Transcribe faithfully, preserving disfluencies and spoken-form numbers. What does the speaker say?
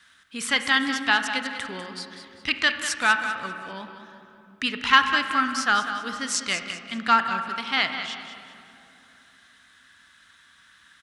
He set down his basket of tools, picked up the scrap of oak wool, beat a pathway for himself with his stick, and got over the hedge.